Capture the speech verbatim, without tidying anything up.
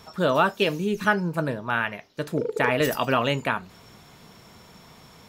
เผื่อว่าเกมที่ท่านเสนอมาเนี่ยจะถูกใจแล้วเดี๋ยวเอาไปลองเล่นกัน